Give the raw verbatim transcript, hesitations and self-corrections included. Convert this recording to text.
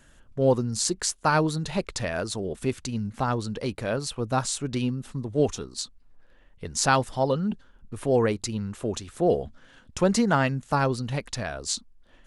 More than six thousand hectares, or fifteen thousand acres, were thus redeemed from the waters. In South Holland, before eighteen forty-four, twenty-nine thousand hectares.